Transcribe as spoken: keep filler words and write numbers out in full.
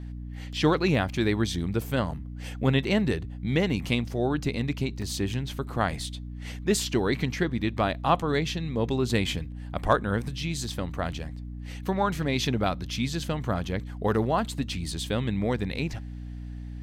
Shortly after, they resumed the film. When it ended, many came forward to indicate decisions for Christ. This story contributed by Operation Mobilization, a partner of the Jesus Film Project. For more information about the Jesus Film Project or to watch the Jesus Film in more than eight